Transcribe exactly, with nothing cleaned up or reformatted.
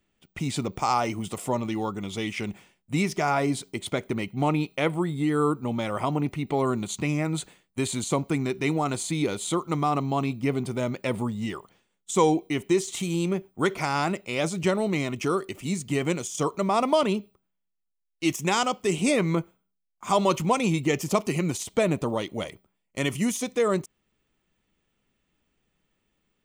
piece of the pie who's the front of the organization. These guys expect to make money every year, no matter how many people are in the stands. This is something that they want to see a certain amount of money given to them every year. So if this team, Rick Hahn, as a general manager, if he's given a certain amount of money, it's not up to him how much money he gets. It's up to him to spend it the right way. And if you sit there and